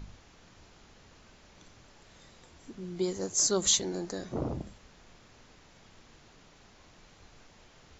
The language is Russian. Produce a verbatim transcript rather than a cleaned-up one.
безотцовщина да